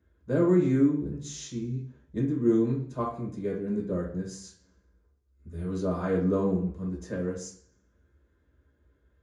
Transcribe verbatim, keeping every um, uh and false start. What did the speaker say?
There were you and she in the room, talking together in the darkness. There was I alone upon the terrace.